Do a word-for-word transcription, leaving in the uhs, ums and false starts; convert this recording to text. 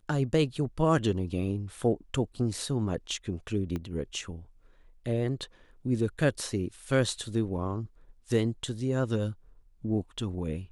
I beg your pardon again for talking so much, concluded Rachel, and, with a curtsy first to the one, then to the other, walked away.